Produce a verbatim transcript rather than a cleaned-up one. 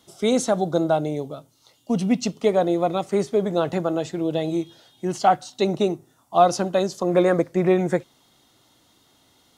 face है वो गंदा नहीं होगा, कुछ भी चिपकेगा नहीं, वरना फेस पे भी गांठें बनना शुरू हो जाएंगी, ही विल स्टार्ट स्टिंकिंग और समटाइम्स फंगल या बैक्टीरियल इन्फेक्शन